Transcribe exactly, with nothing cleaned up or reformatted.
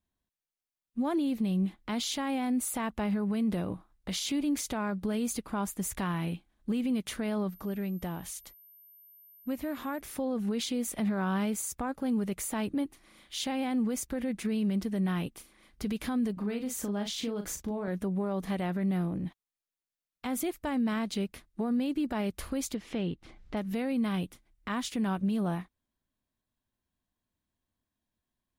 One evening, as Cheyenne sat by her window, a shooting star blazed across the sky, leaving a trail of glittering dust. With her heart full of wishes and her eyes sparkling with excitement, Cheyenne whispered her dream into the night, to become the greatest celestial explorer the world had ever known. As if by magic, or maybe by a twist of fate, that very night, astronaut Mila